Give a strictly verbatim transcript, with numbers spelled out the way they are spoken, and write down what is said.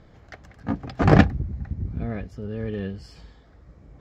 Alright, so there it is.